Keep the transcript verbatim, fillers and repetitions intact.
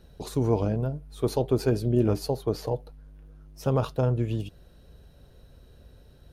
Souveraine, soixante-seize mille cent soixante Saint-Martin-du-Vivier